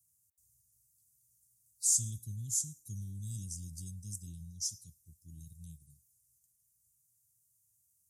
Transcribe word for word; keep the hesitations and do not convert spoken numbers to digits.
Se lo conoce como una de las leyendas de la música popular negra.